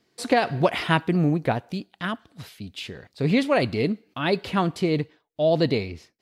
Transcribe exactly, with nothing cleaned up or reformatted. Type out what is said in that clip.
Let's look at what happened when we got the Apple feature. So here's what I did. I counted all the days.